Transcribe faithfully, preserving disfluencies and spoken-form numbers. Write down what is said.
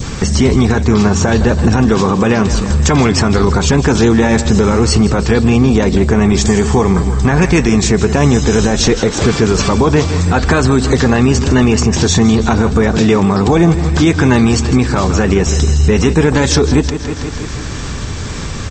Негатыўнае сальда гандлёвага балансу. Чаму Александр Лукашенко заяўляе, што Беларусі не патрэбныя ніякія эканамічныя рэформы? На гэтыя ды іншыя пытанні ў перадачы «Экспертыза свабоды» адказваюць эканаміст, намеснік старшыні А Г П Леў Марголін і эканаміст Міхал Залескі. Вядзе перадачу від...